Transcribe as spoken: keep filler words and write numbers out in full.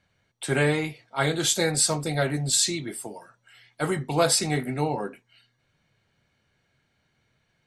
Today, I understand something I didn't see before. Every blessing ignored